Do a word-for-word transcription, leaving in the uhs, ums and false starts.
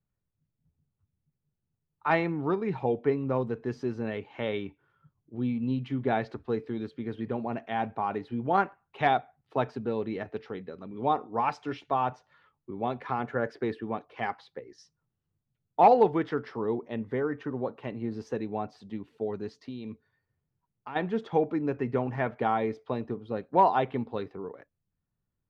I am really hoping, though, that this isn't a, hey, we need you guys to play through this because we don't want to add bodies. We want cap flexibility at the trade deadline. We want roster spots. We want contract space. We want cap space. All of which are true and very true to what Kent Hughes has said he wants to do for this team. I'm just hoping that they don't have guys playing through it like, well, I can play through it.